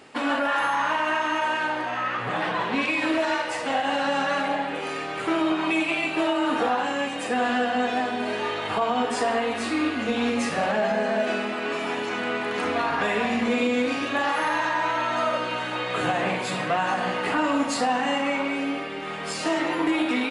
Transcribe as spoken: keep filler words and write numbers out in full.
ฉันดี